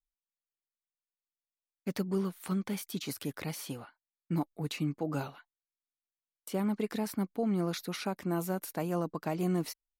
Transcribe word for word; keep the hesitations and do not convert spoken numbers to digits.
Это было фантастически красиво, но очень пугало. Тиана прекрасно помнила, что шаг назад стояла по колено в